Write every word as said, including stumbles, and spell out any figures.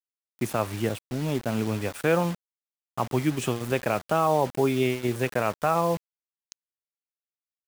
τι θα βγει, ας πούμε, ήταν λίγο ενδιαφέρον. Από Ubisoft δεν κρατάω, από ι έι δεν κρατάω.